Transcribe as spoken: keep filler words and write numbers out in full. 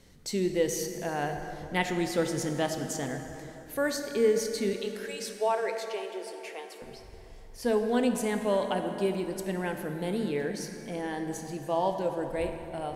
to this uh, Natural Resources Investment Center. First is to increase water exchanges and transfers. So one example I would give you that's been around for many years, and this has evolved over a great uh,